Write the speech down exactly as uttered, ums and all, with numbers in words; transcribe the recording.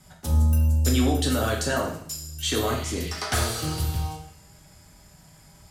When you walked in the hotel, she liked you.